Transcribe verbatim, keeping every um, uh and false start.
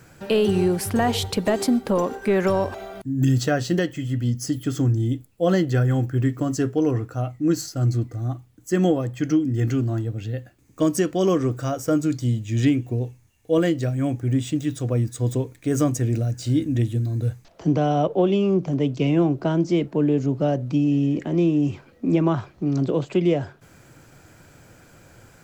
A U slash Tibetan Talk Guru. Nature Shinda Jujibi Tsikusuni, Olen Jayon Beauty Conce Polo Roka, Mus Sanzuta, Zemoa Judu Niendu Nayabare. Conce Polo Roka, Sanzuti, Jurinko, Olen Jayon Beauty Shinji Sobai Sozo, Gezan Serilaji, Regional. Tanda Olin Tanda Gayon Kanze Polo Ruga di Ani Yama, Australia.